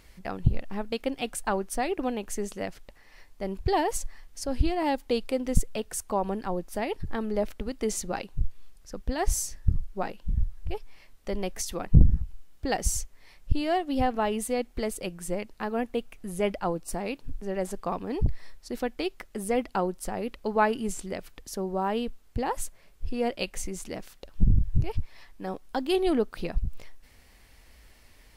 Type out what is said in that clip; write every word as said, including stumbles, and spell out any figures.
down here. I have taken x outside, one x is left. Then plus, so here I have taken this x common outside, I am left with this y. So plus y. Okay. The next one, plus. Here we have yz plus xz. I'm going to take z outside, z as a common. So if I take z outside, y is left. So y plus, here x is left. Okay. Now again you look here.